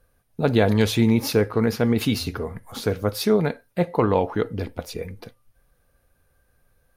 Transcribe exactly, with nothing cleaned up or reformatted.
La diagnosi inizia con esame fisico, osservazione e colloquio del paziente.